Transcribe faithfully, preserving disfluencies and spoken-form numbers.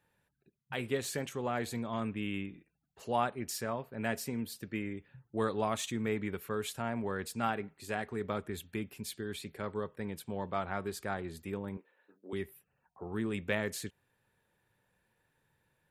I guess, centralizing on the plot itself, and that seems to be where it lost you maybe the first time, where it's not exactly about this big conspiracy cover-up thing. It's more about how this guy is dealing with a really bad situation.